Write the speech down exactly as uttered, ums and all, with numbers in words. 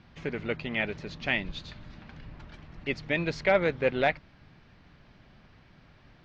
method of looking at it has changed. It's been discovered that lactose